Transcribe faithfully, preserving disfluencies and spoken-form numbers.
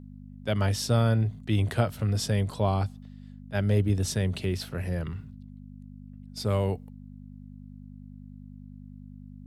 that my son, being cut from the same cloth, that may be the same case for him. So